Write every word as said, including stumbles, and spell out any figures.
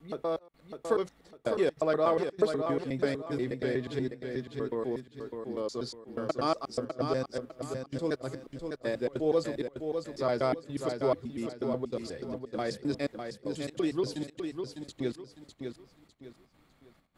uh, for, uh, yeah, like I was like anything, anything, education, or or so. I you told it like you told it that before was it before was size you first what he was what would say. I this this really really really